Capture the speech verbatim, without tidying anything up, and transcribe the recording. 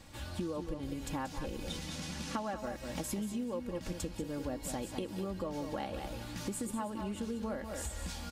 you open a new tab page. However, as soon as you open a particular website, it will go away. This is how it usually works.